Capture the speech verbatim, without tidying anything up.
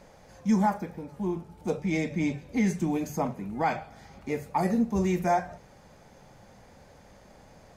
you have to conclude the P A P is doing something right. If I didn't believe that,